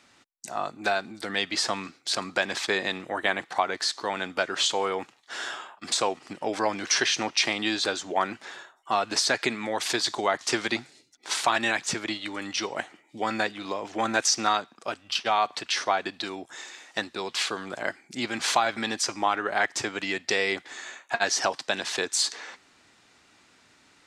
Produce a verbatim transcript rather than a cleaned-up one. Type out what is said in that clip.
uh, that there may be some some benefit in organic products grown in better soil. So overall nutritional changes as one. Uh, the second, more physical activity. Find an activity you enjoy, one that you love, one that's not a job to try to do, and build from there. Even five minutes of moderate activity a day has health benefits.